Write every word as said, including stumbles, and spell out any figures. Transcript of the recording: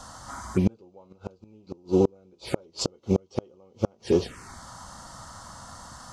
The middle one has needles all around its face so it can rotate along its axis.